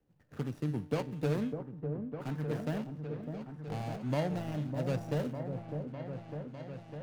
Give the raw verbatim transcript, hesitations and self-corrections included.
Pretty simple. Doctor Doom, one hundred percent. Uh, Mole Man, as I said.